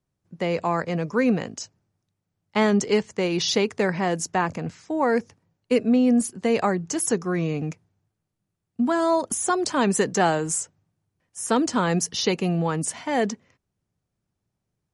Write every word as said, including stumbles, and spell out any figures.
they are in agreement. And if they shake their heads back and forth, it means they are disagreeing. Well, sometimes it does. Sometimes shaking one's head